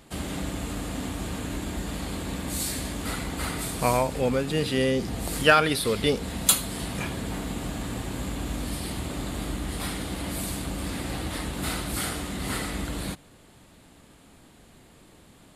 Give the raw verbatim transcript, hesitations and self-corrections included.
好，我们进行压力锁定。